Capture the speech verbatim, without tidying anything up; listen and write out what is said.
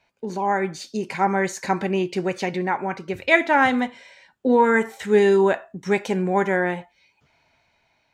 large e-commerce company to which I do not want to give airtime, or through brick and mortar.